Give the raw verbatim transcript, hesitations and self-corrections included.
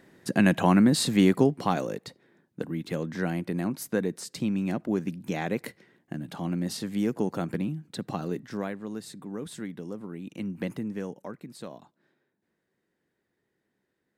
an autonomous vehicle pilot. The retail giant announced that it's teaming up with Gatik, an autonomous vehicle company, to pilot driverless grocery delivery in Bentonville, Arkansas.